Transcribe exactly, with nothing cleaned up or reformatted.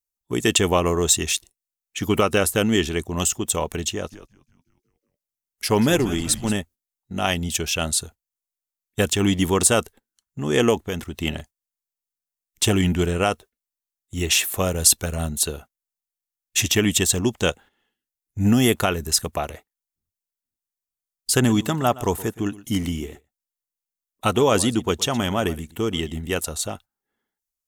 Uite ce valoros ești. Și cu toate astea nu ești recunoscut sau apreciat. Șomerului îi spune, n-ai nicio șansă. Iar celui divorțat, nu e loc pentru tine. Celui îndurerat, ești fără speranță. Și celui ce se luptă, nu e cale de scăpare. Să ne uităm la profetul Ilie. A doua zi după cea mai mare victorie din viața sa,